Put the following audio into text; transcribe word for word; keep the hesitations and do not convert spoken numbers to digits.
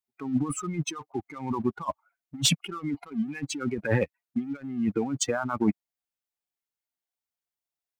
동부 수미 지역 국경으로부터 이십 킬로미터 이내 지역에 대해 민간인 이동을 제한하고 있다.